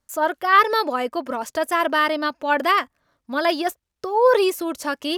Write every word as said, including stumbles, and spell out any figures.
सरकारमा भएको भ्रष्टाचारबारेमा पढ्दा मलाई यस्तो रिस उठ्छ कि।